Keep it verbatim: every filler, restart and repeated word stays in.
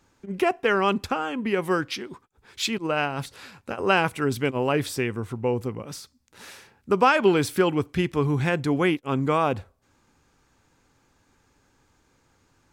Get there on time be a virtue. She laughs. That laughter has been a lifesaver for both of us. The Bible is filled with people who had to wait on God.